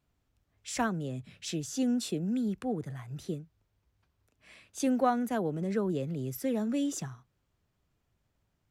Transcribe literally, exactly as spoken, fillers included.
上面是星群密布的蓝天。星光在我们的肉眼里虽然微小，